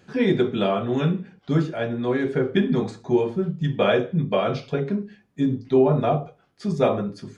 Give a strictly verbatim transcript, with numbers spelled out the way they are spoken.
Redeplanungen durch eine neue Verbindungskurve die beiden Bahnstrecken in Dornap zusammenzuführen.